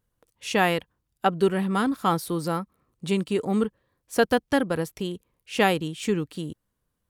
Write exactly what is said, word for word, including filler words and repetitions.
شاعر عبدالرحمن خاں سوزاں جن کی عمر ستتر برس تھی شاعری شروع کی ۔